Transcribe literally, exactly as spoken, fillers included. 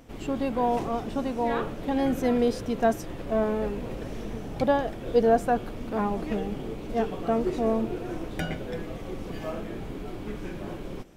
Entschuldigung, äh, Entschuldigung, ja? Können Sie mich die, das, äh, oder wird das, ah, okay, ja, danke.